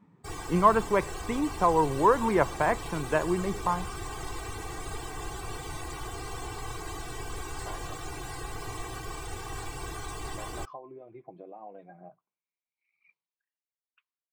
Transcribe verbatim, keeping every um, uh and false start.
in order to extinct our worldly affections that we may find.เข้าเรื่องที่ผมจะเล่าเลยนะฮะ